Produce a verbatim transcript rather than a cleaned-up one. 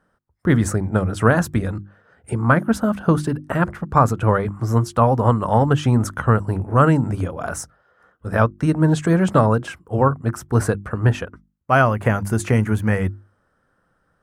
Previously known as Raspbian, a Microsoft-hosted apt repository was installed on all machines currently running the O S without the administrator's knowledge or explicit permission. By all accounts, this change was made